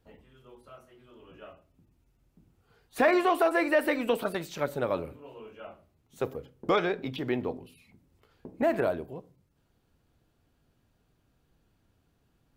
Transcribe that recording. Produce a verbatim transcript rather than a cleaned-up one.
sekiz yüz doksan sekiz olur hocam. sekiz yüz doksan sekizden sekiz yüz doksan sekiz çıkarsına kalıyor. Sıfır olur hocam. Sıfır. Bölü iki bin dokuz. Nedir Ali bu?